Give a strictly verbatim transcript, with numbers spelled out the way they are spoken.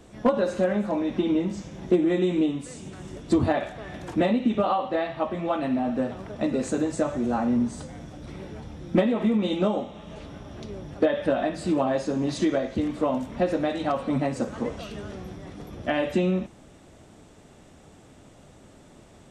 What does caring community means? It really means to have many people out there helping one another, and there's certain self-reliance. Many of you may know that uh, M C Y S, the ministry where I came from, has a many helping hands approach. And I think